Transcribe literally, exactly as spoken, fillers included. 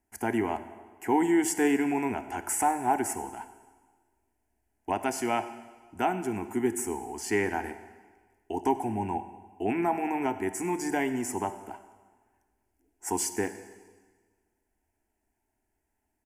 二人は共有しているものがたくさんあるそうだ。私は男女の区別を教えられ、男物、女物が別の時代に育った。そして